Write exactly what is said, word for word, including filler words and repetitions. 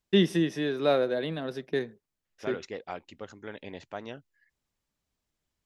Sí, sí, sí, es la de harina, así que... Claro, sí. Es que aquí, por ejemplo, en, en España